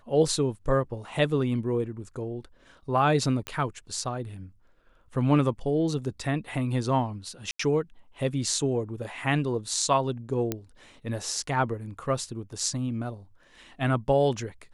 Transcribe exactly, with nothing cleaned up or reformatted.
also of purple, heavily embroidered with gold, lies on the couch beside him. From one of the poles of the tent hang his arms, a short, heavy sword with a handle of solid gold in a scabbard encrusted with the same metal, and a baldric